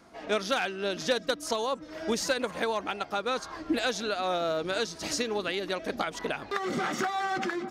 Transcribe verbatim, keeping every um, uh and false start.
يرجع لجاده الصواب ويستأنف الحوار مع النقابات من اجل من اجل تحسين الوضعيه ديال القطاع بشكل عام.